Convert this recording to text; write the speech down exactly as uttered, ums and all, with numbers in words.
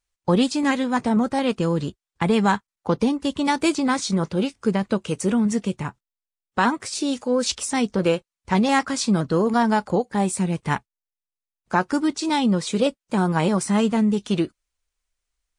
オリジナルは保たれており、あれは古典的な手品師のトリックだと結論付けた。バンクシー公式サイトで種明かしの動画が公開された。額縁内のシュレッダーが絵を裁断できる。